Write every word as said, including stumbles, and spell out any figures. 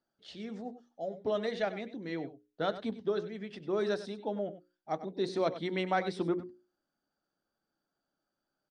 ou um planejamento meu. Tanto que em dois mil e vinte e dois, assim como aconteceu aqui, minha imagem subiu